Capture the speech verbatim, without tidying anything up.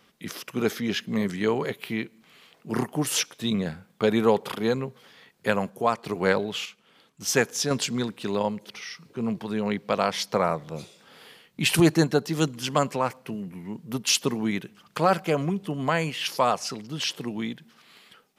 e fotografias que me enviou é que os recursos que tinha para ir ao terreno eram quatro L's de setecentos mil quilómetros que não podiam ir para a estrada. Isto foi a tentativa de desmantelar tudo, de destruir. Claro que é muito mais fácil destruir